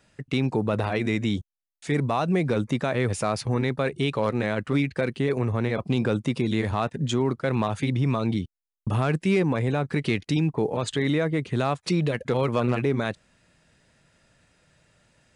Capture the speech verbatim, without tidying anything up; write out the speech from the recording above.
Team को बधाई दे दी। फिर बाद में गलती का एहसास होने पर एक और नया ट्वीट करके उन्होंने अपनी गलती के लिए हाथ जोड़कर माफ़ी भी मांगी। भारतीय महिला क्रिकेट टीम को ऑस्ट्रेलिया के खिलाफ टी ट्वेंटी वनडे मैच